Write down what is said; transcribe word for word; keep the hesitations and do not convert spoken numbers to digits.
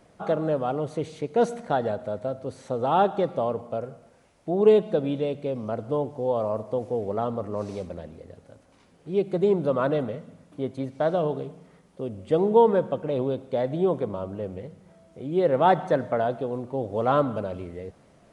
करने वालों से शिकस्त खा जाता था तो सज़ा के तौर पर पूरे कबीले के मर्दों को और औरतों को ग़ुलाम और लौंडियाँ बना लिया जाता था। ये कदीम ज़माने में ये चीज़ पैदा हो गई। तो जंगों में पकड़े हुए कैदियों के मामले में ये रिवाज चल पड़ा कि उनको ग़ुलाम बना लिया जाए।